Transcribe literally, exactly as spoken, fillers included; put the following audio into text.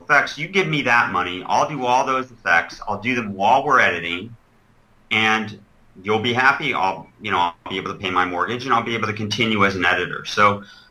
effects, you give me that money, I'll do all those effects, I'll do them while we're editing, and you'll be happy. I'll, you know, I'll be able to pay my mortgage, and I'll be able to continue as an editor. So